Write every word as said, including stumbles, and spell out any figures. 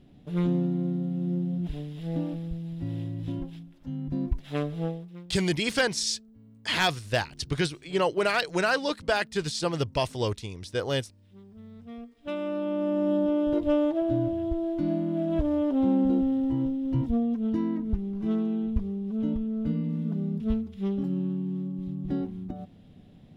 Can the defense have that? Because, you know, when I when I look back to the, some of the Buffalo teams that Lance...